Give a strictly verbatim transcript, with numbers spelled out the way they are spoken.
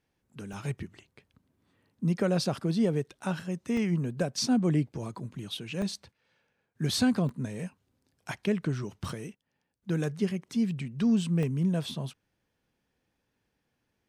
de la République. Nicolas Sarkozy avait arrêté une date symbolique pour accomplir ce geste, le cinquantenaire, à quelques jours près, de la directive du douze mai mille neuf cent soixante.